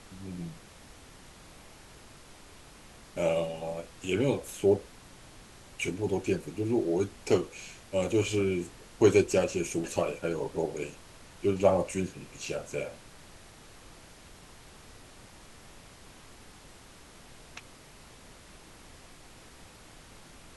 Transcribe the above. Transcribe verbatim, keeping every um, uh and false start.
嗯，呃，也没有说全部都淀粉，就是我会特呃，就是会再加一些蔬菜，还有肉类，就是让它均衡一下这样。